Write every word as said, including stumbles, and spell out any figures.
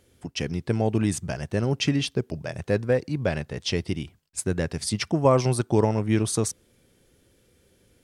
в учебните модули с БНТ на училище по БНТ две и БНТ четири. Следете всичко важно за коронавируса